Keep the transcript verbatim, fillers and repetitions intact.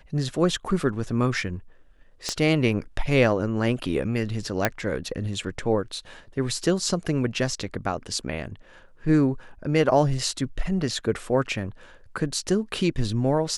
and his voice quivered with emotion. Standing, pale and lanky amid his electrodes and his retorts, there was still something majestic about this man, who, amid all his stupendous good fortune, could still keep his moral